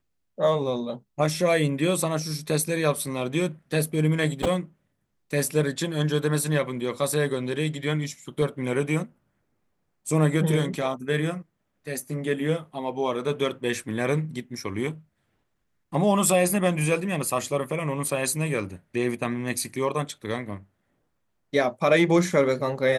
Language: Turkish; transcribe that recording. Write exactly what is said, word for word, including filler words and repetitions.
Allah Allah. Aşağı in diyor. Sana şu şu testleri yapsınlar diyor. Test bölümüne gidiyorsun. Testler için önce ödemesini yapın diyor. Kasaya gönderiyor. Gidiyorsun üç buçuk dört bin lira ödüyorsun. Sonra götürüyorsun Hı. kağıdı veriyorsun. Testin geliyor ama bu arada dört beş milyarın gitmiş oluyor. Ama onun sayesinde ben düzeldim yani saçlarım falan onun sayesinde geldi. D vitamini eksikliği oradan çıktı kanka. Ya parayı boş ver be kanka